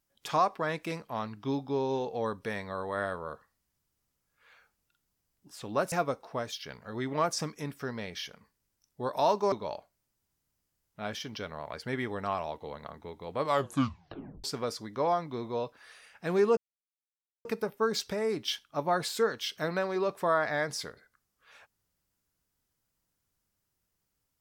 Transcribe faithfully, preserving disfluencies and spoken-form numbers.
top ranking on Google or Bing or wherever. So let's have a question, or we want some information. We're all going to Google. I shouldn't generalize. Maybe we're not all going on Google, but most of us, we go on Google and we look at the first page of our search, and then we look for our answer.